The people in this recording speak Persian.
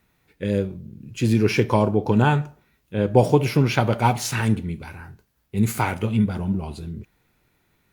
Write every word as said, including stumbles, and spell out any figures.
چیزی رو شکار بکنند با خودشون رو شب قبل سنگ میبرند، یعنی فردا این برام لازم میشه.